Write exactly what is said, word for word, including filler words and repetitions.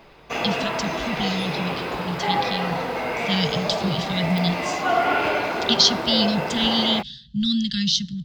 In fact, I'd probably argue it could probably take you thirty to forty-five minutes. It should be your daily, non-negotiable